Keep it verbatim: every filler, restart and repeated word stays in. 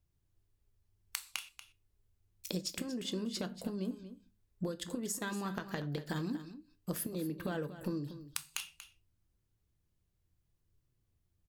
ekitundu kimu kya kkumi bw'okikubisaamu akakadde kamu ofuna emitwalo kkumi.